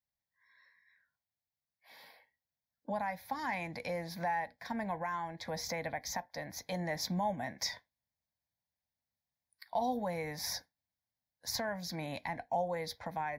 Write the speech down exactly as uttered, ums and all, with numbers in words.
What I find is that coming around to a state of acceptance in this moment always serves me and always provides